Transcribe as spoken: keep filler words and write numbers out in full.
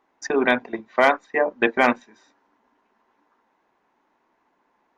durante la infancia de Frances.